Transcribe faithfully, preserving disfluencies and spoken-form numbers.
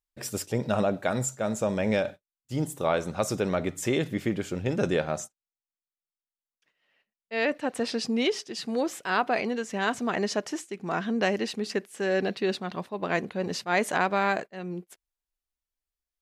Das klingt nach einer ganz, ganzer Menge Dienstreisen. Hast du denn mal gezählt, wie viel du schon hinter dir hast? Äh, tatsächlich nicht. Ich muss aber Ende des Jahres mal eine Statistik machen. Da hätte ich mich jetzt äh, natürlich mal darauf vorbereiten können. Ich weiß aber, ähm,